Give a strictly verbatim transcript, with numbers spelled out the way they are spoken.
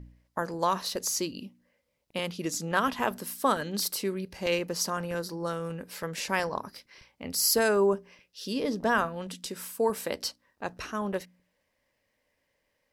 are lost at sea, and he does not have the funds to repay Bassanio's loan from Shylock, and so he is bound to forfeit a pound of